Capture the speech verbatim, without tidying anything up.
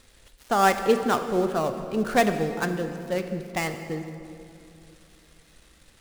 Sight is not thought of, incredible under the circumstances.